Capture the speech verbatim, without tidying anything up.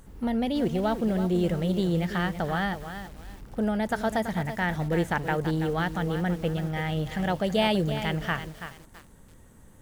มันไม่ได้อยู่ที่ว่าคุณนนท์ดีหรือไม่ดีนะคะแต่ว่าคุณนนท์น่าจะเข้าใจสถานการณ์ของบริษัทเราดีว่าตอนนี้มันเป็นยังไงทางเราก็แย่อยู่เหมือนกันค่ะ